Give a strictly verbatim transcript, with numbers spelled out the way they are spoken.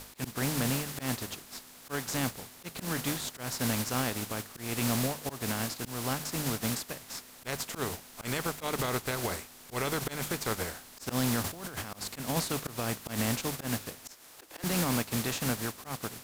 can bring many advantages. For example, it can reduce stress and anxiety by creating a more organized and relaxing living space. That's true. I never thought about it that way. What other benefits are there? Selling your hoarder house can also provide financial benefits. Depending on the condition of your property,